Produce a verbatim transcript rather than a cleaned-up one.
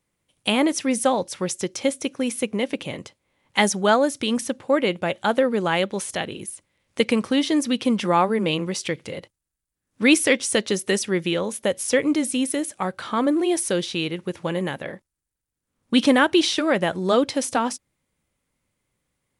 And its results were statistically significant, as well as being supported by other reliable studies. The conclusions we can draw remain restricted. Research such as this reveals that certain diseases are commonly associated with one another. We cannot be sure that low testosterone